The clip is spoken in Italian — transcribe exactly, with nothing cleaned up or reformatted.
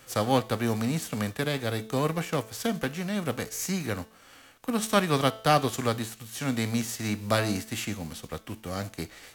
stavolta primo ministro, mentre Reagan e Gorbaciov, sempre a Ginevra, beh, siglano quello storico trattato sulla distruzione dei missili balistici, come soprattutto anche